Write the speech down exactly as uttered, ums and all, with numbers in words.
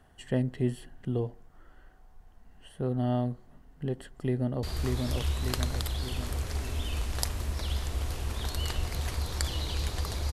strength is low. So now let's click on off, click on off, click on off, click on off.